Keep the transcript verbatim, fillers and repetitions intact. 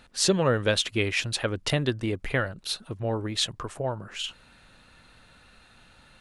Similar investigations have attended the appearance of more recent performers.